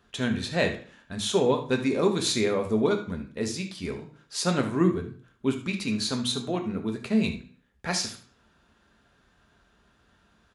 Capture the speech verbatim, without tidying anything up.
turned his head, and saw that the overseer of the workmen, Ezekiel, son of Reuben, was beating some subordinate with a cane. Pacify